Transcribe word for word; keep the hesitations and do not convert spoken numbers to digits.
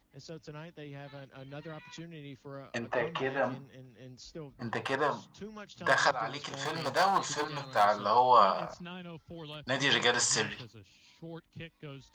And so tonight they have an, another opportunity for a, انت a كده and, and, and still انت كده too much time دخل عليك الفيلم ده والفيلم بتاع اللي هو نادي الرجال السري.